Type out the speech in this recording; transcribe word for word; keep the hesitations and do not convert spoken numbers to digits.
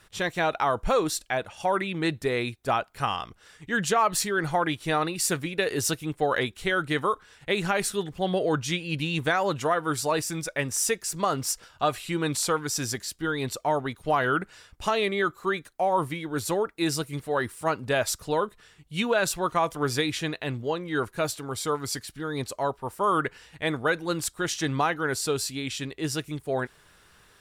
check out our post at hardy midday dot com. Your jobs here in Hardy County: Savita is looking for a caregiver, a high school diploma or G E D, valid driver's license, and six months of human services experience are required. Pioneer Creek R V Resort is looking for a front desk clerk. U S work authorization and one year of customer service experience are preferred. And Redlands Christian Migrant Association is looking for an